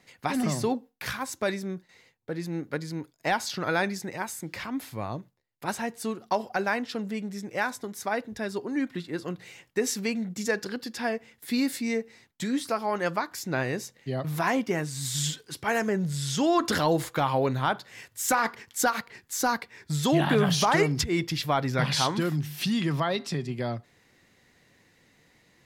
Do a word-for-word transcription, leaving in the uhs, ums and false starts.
Was genau. nicht so krass bei diesem, bei diesem, bei diesem erst schon allein diesen ersten Kampf war, was halt so auch allein schon wegen diesem ersten und zweiten Teil so unüblich ist und deswegen dieser dritte Teil viel, viel düsterer und erwachsener ist, ja. weil der Spider-Man so draufgehauen hat, zack, zack, zack, so ja, gewalttätig war dieser das Kampf. Stimmt, viel gewalttätiger.